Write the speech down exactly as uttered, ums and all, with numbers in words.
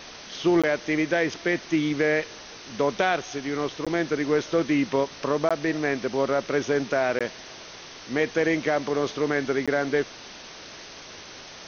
sulle attività ispettive, dotarsi di uno strumento di questo tipo probabilmente può rappresentare mettere in campo uno strumento di grande